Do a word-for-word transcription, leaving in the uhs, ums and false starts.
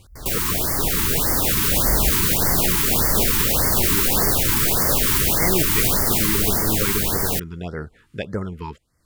anything can be able one way to put it in another that don't involve